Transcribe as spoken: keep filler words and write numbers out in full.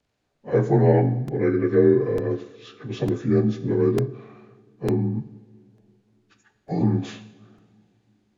iPhone haben oder generell, äh, ich glaube, das haben ja viele Handys mittlerweile. Ähm, und